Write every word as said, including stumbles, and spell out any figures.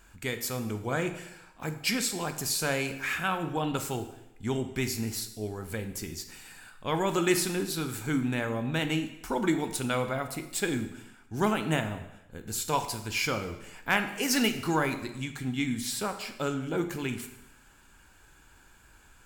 gets underway, I'd just like to say how wonderful your business or event is. Our other listeners, of whom there are many, probably want to know about it too, right now at the start of the show. And isn't it great that you can use such a locally